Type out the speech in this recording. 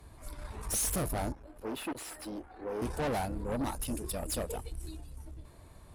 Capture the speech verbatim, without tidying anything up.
斯特凡·维逊斯基为波兰罗马天主教教长。